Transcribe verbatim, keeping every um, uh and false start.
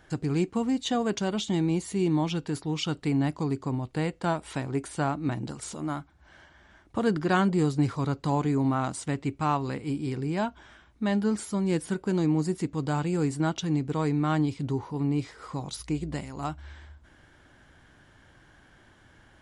Pilipovića u večerašnjoj emisiji možete slušati nekoliko moteta Feliksa Mendelssohna. Pored grandioznih oratorijuma Sveti Pavle i Ilija, Mendelssohn je crkvenoj muzici podario i značajni broj manjih duhovnih horskih dela.